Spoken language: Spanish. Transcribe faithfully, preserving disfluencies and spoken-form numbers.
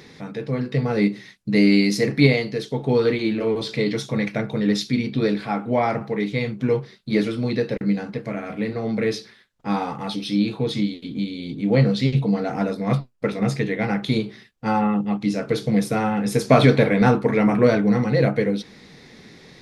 Ante todo el tema de, de serpientes, cocodrilos, que ellos conectan con el espíritu del jaguar, por ejemplo, y eso es muy determinante para darle nombres a, a sus hijos y, y- y bueno, sí, como a, la- a las nuevas personas que llegan aquí a, a pisar pues como esta, este espacio terrenal, por llamarlo de alguna manera, pero